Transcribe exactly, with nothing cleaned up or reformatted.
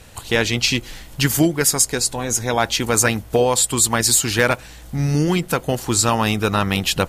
porque a gente divulga essas questões relativas a impostos, mas isso gera muita confusão ainda na mente da